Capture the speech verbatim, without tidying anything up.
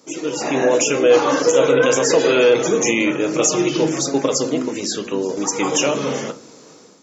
Przede wszystkim łączymy znakomite zasoby ludzi, pracowników, współpracowników Instytutu Mickiewicza.